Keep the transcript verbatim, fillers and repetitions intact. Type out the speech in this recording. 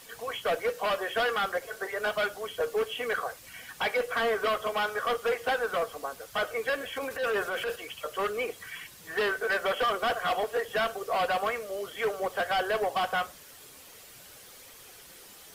گوش داد. یه پادشاه مملکت به یه نفر گوش داد، تو چی میخوای؟ اگه پنج هزار تومن میخواد وی صد هزار تومن داد. پس اینجا نشون میده رضا شاه دیکتاتور نیست. رضا شاه انقدر حواسش جمع بود، آدمای موذی و متکلم و وطن